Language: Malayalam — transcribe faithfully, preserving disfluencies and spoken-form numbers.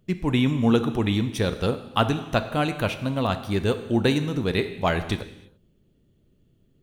പൊടിയും മുളക് പൊടിയും ചേർത്ത് അതിൽ തക്കാളി കഷ്ണങ്ങളാക്കിയത് ഉടയുന്നതുവരെ വഴറ്റുക.